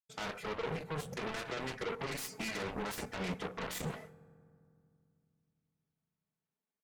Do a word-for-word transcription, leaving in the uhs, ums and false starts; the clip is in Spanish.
arqueológicos de una gran necrópolis y de algún asentamiento próximo.